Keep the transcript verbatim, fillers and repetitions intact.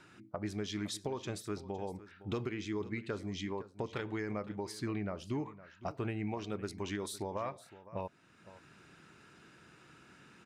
aby sme žili v spoločenstve s Bohom, dobrý život, víťazný život, potrebujeme, aby bol silný náš duch a to není možné bez Božieho slova.